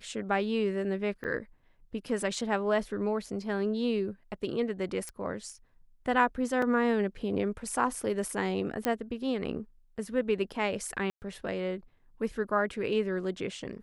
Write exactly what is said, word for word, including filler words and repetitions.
lectured by you than the vicar, because I should have less remorse in telling you, at the end of the discourse, that I preserve my own opinion precisely the same as at the beginning, as would be the case, I am persuaded, with regard to either logician.